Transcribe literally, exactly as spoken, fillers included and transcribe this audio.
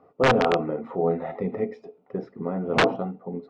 Meine haben empfohlen, den Text des Gemeinsamen Standpunkts